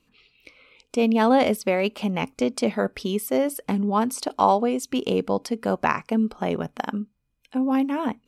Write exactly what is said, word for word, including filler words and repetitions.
Daniela is very connected to her pieces and wants to always be able to go back and play with them. And why not?